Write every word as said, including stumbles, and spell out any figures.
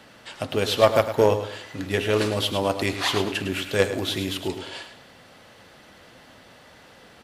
A to je svakako gdje želimo osnovati sveučilište u Sisku.